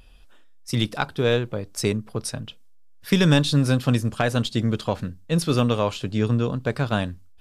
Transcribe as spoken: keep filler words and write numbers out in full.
Sie liegt aktuell bei zehn Prozent. Viele Menschen sind von diesen Preisanstiegen betroffen, insbesondere auch Studierende und Bäckereien.